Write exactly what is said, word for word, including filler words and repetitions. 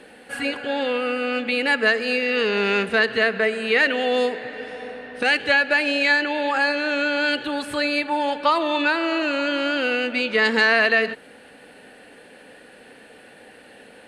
بنبأ فتبينوا فتبينوا أن تصيبوا قوما بجهالة